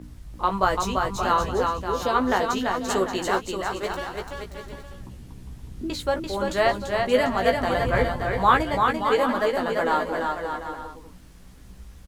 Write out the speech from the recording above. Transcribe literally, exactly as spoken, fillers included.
अंबाजी, दागो, ஷாம்லாஜி, சோட்டிலா, ஈஸ்வர் போன்ற பிற மத தலங்கள் மாநிலத்தின் பிற மத தலங்களாகும்.